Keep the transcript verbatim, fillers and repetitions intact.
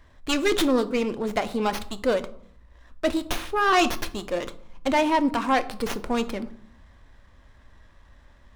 The original agreement was that he must be good. But he tried to be good, and I hadn't the heart to disappoint him.